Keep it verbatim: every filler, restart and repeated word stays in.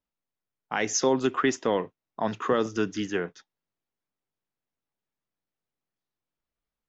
I sold the crystal and crossed the desert.